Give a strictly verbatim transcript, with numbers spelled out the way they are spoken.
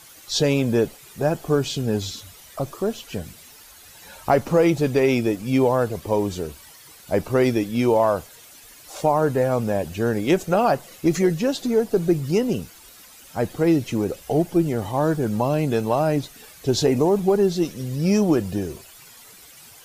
saying that that person is a Christian. I pray today that you aren't a poser. I pray that you are far down that journey. If not, if you're just here at the beginning, I pray that you would open your heart and mind and lives to say, Lord, what is it you would do?